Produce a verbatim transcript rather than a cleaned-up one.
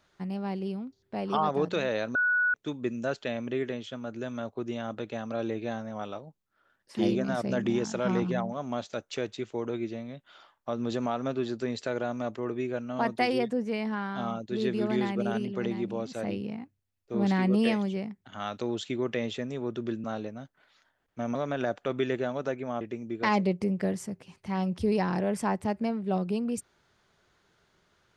आने वाली हूँ, पहले ही हाँ वो बता तो दूँ। है यार। तू बिंदास, कैमरे की टेंशन मत ले, मैं खुद यहाँ पे कैमरा लेके आने वाला हूँ। ठीक सही है में, ना, अपना सही में यार, डी एस एल आर हाँ लेके हाँ। आऊंगा, मस्त अच्छी अच्छी फोटो खींचेंगे। और मुझे मालूम है तुझे तो इंस्टाग्राम में अपलोड भी करना हो पता ही है तुझे। तुझे, हाँ, हाँ तुझे वीडियो वीडियोस बनानी, बनानी रील पड़ेगी बनानी बहुत है, सारी। सही है। तो उसकी कोई बनानी है मुझे। टेंशन, हाँ तो उसकी कोई टेंशन नहीं, वो तू बना लेना। मैं मगर मैं लैपटॉप भी लेके आऊंगा ताकि वहाँ एडिटिंग भी कर सकूँ। एडिटिंग कर सके, थैंक यू यार, और साथ साथ में व्लॉगिंग भी